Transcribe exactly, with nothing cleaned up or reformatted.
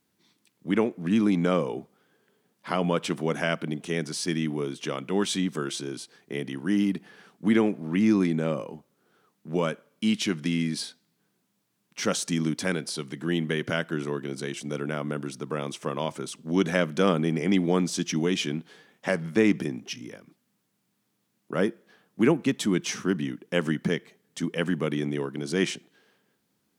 We don't really know how much of what happened in Kansas City was John Dorsey versus Andy Reid. We don't really know what each of these trustee lieutenants of the Green Bay Packers organization that are now members of the Browns front office would have done in any one situation had they been G M, right? We don't get to attribute every pick to everybody in the organization.